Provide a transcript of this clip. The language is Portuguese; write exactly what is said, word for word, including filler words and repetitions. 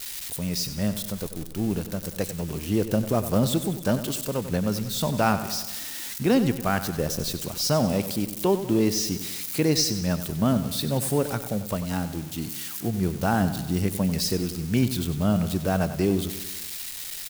conhecimento, tanta cultura, tanta tecnologia, tanto avanço com tantos problemas insondáveis. Grande parte dessa situação é que todo esse crescimento humano, se não for acompanhado de humildade, de reconhecer os limites humanos, de dar a Deus